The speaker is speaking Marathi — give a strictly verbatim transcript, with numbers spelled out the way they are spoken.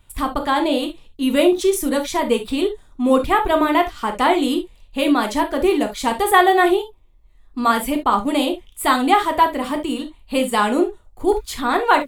व्यवस्थापकाने इव्हेंटची सुरक्षा देखील मोठ्या प्रमाणात हाताळली हे माझ्या कधी लक्षातच आलं नाही. माझे पाहुणे चांगल्या हातात राहतील हे जाणून खूप छान वाटलं.